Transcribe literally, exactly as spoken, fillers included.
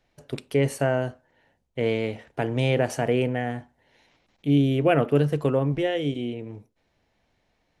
turquesas, eh, palmeras, arena. Y bueno, tú eres de Colombia y